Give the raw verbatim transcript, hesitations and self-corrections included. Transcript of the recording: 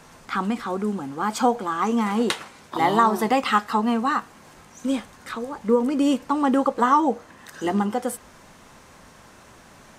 ทำให้เขาดูเหมือนว่าโชคร้ายไงและเราจะได้ทักเขาไงว่าเนี่ยเขาอะดวงไม่ดีต้องมาดูกับเราแล้วมันก็จะ